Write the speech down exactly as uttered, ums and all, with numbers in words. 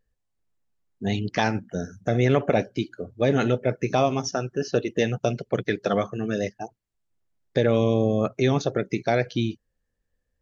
Me encanta. También lo practico. Bueno, lo practicaba más antes, ahorita ya no tanto porque el trabajo no me deja, pero íbamos a practicar aquí.